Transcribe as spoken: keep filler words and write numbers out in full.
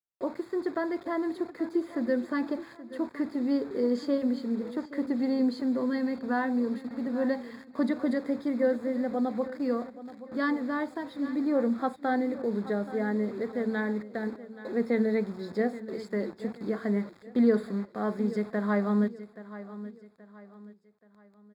O küsünce ben de kendimi çok kötü hissediyorum. Sanki çok kötü bir, eee, şeymişim gibi, çok kötü biriymişim de ona emek vermiyormuşum. Bir de böyle koca koca tekir gözleriyle bana bakıyor. Yani versem şimdi biliyorum hastanelik olacağız yani veterinerlikten veterinere gideceğiz. İşte çünkü ya hani biliyorsun bazı yiyecekler hayvanlar